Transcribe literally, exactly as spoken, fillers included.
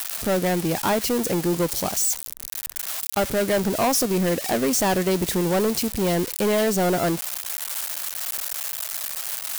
program via iTunes and Google Plus. Our program can also be heard every Saturday between one and two p m in Arizona on